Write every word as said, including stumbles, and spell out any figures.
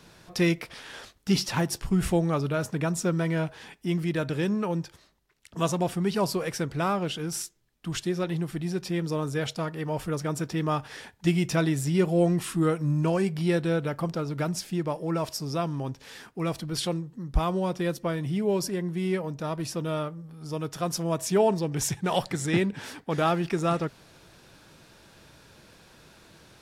Dichtheitsprüfung, also da ist eine ganze Menge irgendwie da drin. Und was aber für mich auch so exemplarisch ist, du stehst halt nicht nur für diese Themen, sondern sehr stark eben auch für das ganze Thema Digitalisierung, für Neugierde. Da kommt also ganz viel bei Olaf zusammen. Und Olaf, du bist schon ein paar Monate jetzt bei den Heroes irgendwie und da habe ich so eine, so eine Transformation so ein bisschen auch gesehen. Und da habe ich gesagt, okay,